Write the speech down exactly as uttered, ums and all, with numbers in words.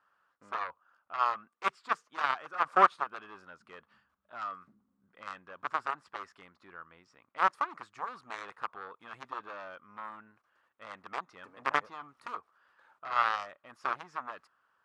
So um, it's just yeah, it's unfortunate that it isn't as good. Um, and uh, but those In Space games, dude, are amazing. And it's funny because Jules made a couple. You know, he did uh, Moon and Dementium, and Dementium too. Uh, and so he's in that.